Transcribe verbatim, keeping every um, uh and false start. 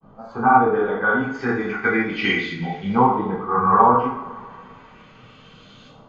Nazionale della Galizia del tredicesimo in ordine cronologico